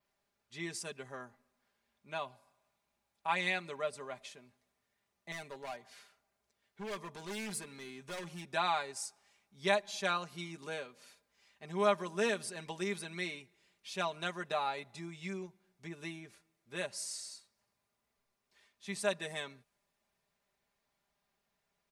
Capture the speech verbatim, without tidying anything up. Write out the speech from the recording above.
Jesus said to her, "No, I am the resurrection and the life. Whoever believes in me, though he dies, yet shall he live. And whoever lives and believes in me shall never die. Do you believe this?" She said to him,